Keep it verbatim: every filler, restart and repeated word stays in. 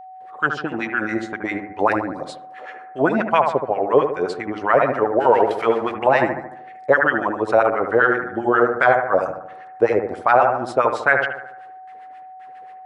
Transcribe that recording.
A Christian leader needs to be blameless. When the Apostle Paul wrote this, he was writing to a world filled with blame. Everyone was out of a very lurid background. They had defiled themselves sexually.